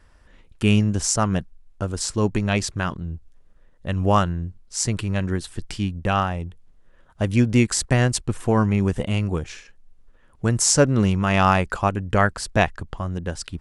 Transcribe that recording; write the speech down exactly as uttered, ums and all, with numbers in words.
gained the summit of a sloping ice mountain, and one, sinking under his fatigue, died, I viewed the expanse before me with anguish, when suddenly my eye caught a dark speck upon the dusky